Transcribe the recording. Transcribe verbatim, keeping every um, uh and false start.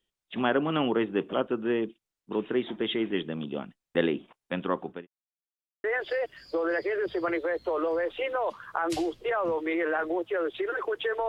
și mai rămâne un rest de plată de vreo trei sute șaizeci de milioane de lei pentru acoperi. Donde la gente se manifestó, los vecinos angustiados, Miguel, angustiados. Si no escuchemos